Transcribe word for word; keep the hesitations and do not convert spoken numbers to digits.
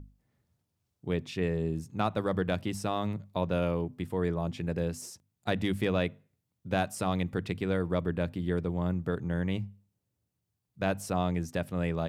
which is not the Rubber Ducky song, although before we launch into this, I do feel like that song in particular, Rubber Ducky, You're the One, Bert and Ernie, that song is definitely like